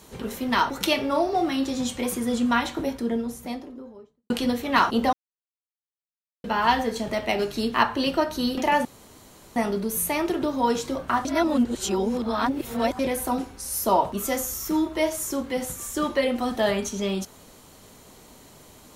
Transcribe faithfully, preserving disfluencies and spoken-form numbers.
pro final. Porque normalmente a gente precisa de mais cobertura no centro do rosto do que no final. Então, base, eu tinha até pego aqui, aplico aqui, trazendo do centro do rosto até a direção só. Isso é super, super, super importante, gente.